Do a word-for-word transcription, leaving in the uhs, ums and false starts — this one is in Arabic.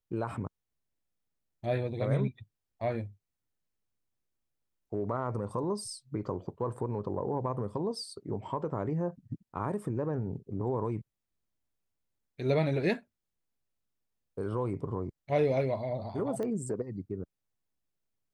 اللحمه. ايوه ده تمام. جميل. ايوه. وبعد ما يخلص بيحطوها الفرن ويطلعوها، بعد ما يخلص يقوم حاطط عليها، عارف اللبن اللي هو رايب؟ اللبن اللي ايه؟ الرايب الرايب، ايوه ايوه اه اللي هو اه. زي الزبادي كده.